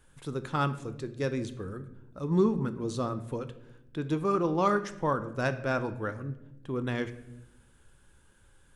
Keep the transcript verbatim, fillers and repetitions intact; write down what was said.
After the conflict at Gettysburg, a movement was on foot to devote a large part of that battleground to a national